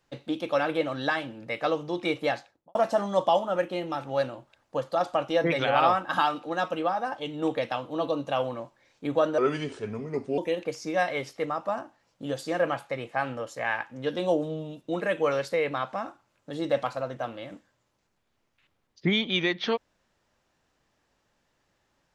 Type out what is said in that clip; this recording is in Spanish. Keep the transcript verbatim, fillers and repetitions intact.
pique con alguien online de Call of Duty y decías, vamos a echar uno para uno a ver quién es más bueno. Pues todas las partidas sí, te claro. llevaban a una privada en Nuketown, uno contra uno. Y cuando me dije, no me lo puedo creer que siga este mapa y lo sigan remasterizando. O sea, yo tengo un, un recuerdo de este mapa, no sé si te pasará a ti también. Sí, y de hecho